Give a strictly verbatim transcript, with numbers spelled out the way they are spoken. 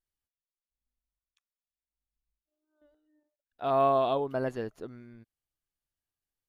اه، اول ما نزلت. أمم،